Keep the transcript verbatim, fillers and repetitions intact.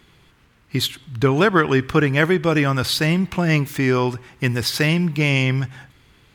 He's deliberately putting everybody on the same playing field, in the same game,